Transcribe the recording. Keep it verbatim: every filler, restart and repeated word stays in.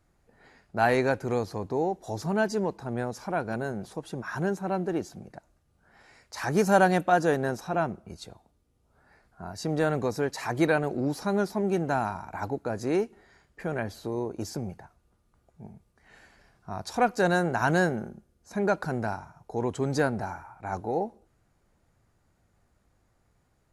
나이가 들어서도 벗어나지 못하며 살아가는 수없이 많은 사람들이 있습니다. 자기 사랑에 빠져있는 사람이죠. 아, 심지어는 그것을 자기라는 우상을 섬긴다라고까지 표현할 수 있습니다. 음. 아, 철학자는 나는 생각한다, 고로 존재한다 라고